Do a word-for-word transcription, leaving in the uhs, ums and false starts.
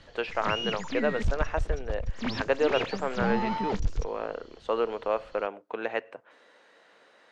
تشرح عندنا وكده، بس انا حاسس ان الحاجات دي اقدر اشوفها من على اليوتيوب، هو مصادر متوفرة من كل حتة.